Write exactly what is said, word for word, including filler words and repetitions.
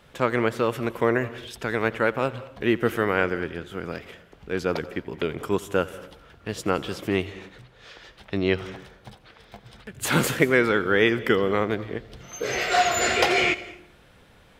Talking to myself in the corner, just talking to my tripod? Or do you prefer my other videos where like, there's other people doing cool stuff? It's not just me and you. It sounds like there's a rave going on in here.